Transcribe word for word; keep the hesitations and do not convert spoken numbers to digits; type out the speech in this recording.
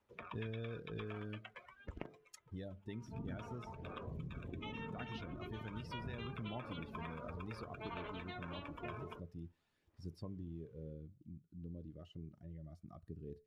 Äh, äh, hier, Dings, wie heißt es? Dankeschön, auf jeden Fall nicht so sehr Rick and Morty, ich finde. Also nicht so abgedreht wie Rick and Morty. Vielleicht ist noch die, diese Zombie-Nummer, äh, die war schon einigermaßen abgedreht.